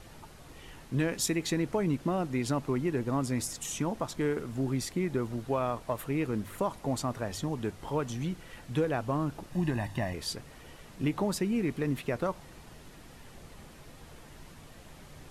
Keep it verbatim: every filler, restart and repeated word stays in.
Ne sélectionnez pas uniquement des employés de grandes institutions parce que vous risquez de vous voir offrir une forte concentration de produits de la banque ou de la caisse. Les conseillers et les planificateurs